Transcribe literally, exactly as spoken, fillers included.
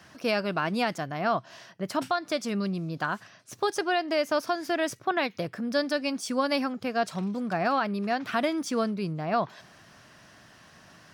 계약을 많이 하잖아요. 네, 첫 번째 질문입니다. 스포츠 브랜드에서 선수를 스폰할 때 금전적인 지원의 형태가 전부인가요? 아니면 다른 지원도 있나요?